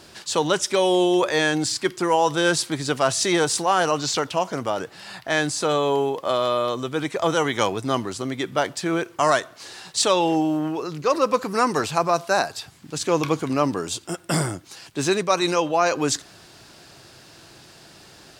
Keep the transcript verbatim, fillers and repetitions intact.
So let's go and skip through all this, because if I see a slide, I'll just start talking about it. And so uh, Leviticus, oh, there we go, with Numbers. Let me get back to it. All right. So go to the book of Numbers. How about that? Let's go to the book of Numbers. Does anybody know why it was